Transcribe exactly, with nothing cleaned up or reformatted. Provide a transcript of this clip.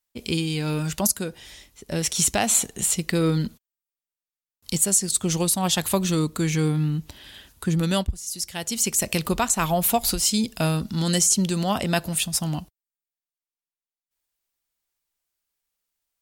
Et euh, je pense que euh, ce qui se passe, c'est que, et ça c'est ce que je ressens à chaque fois que je, que je, que je me mets en processus créatif, c'est que ça, quelque part ça renforce aussi euh, mon estime de moi et ma confiance en moi.